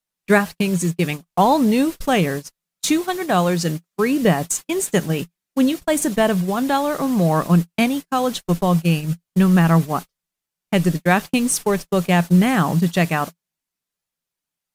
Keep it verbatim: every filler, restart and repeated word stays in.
DraftKings is giving all new players two hundred dollars in free bets instantly when you place a bet of one dollar or more on any college football game, no matter what. Head to the DraftKings Sportsbook app now to check out